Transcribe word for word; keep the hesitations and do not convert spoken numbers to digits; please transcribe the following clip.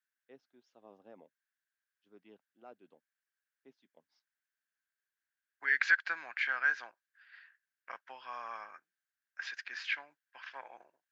Est-ce que ça va vraiment? Je veux dire, là-dedans. Qu'est-ce que tu penses? Oui, exactement, tu as raison. Par rapport à à cette question, parfois